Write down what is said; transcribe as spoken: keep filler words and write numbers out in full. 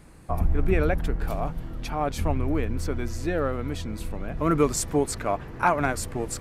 It'll be an electric car charged from the wind, so there's zero emissions from it. I want to build a sports car, out and out sports car.